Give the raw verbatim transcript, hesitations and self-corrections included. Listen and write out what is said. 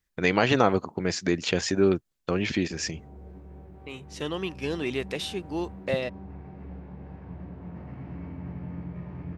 Eu nem imaginava que o começo dele tinha sido tão difícil assim. Sim, se eu não me engano, ele até chegou. É,